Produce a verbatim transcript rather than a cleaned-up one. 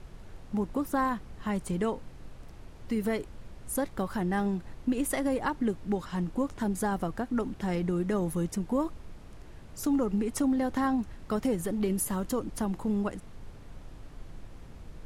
Một quốc gia, hai chế độ. Tuy vậy, rất có khả năng Mỹ sẽ gây áp lực buộc Hàn Quốc tham gia vào các động thái đối đầu với Trung Quốc. Xung đột Mỹ-Trung leo thang có thể dẫn đến xáo trộn trong khung ngoại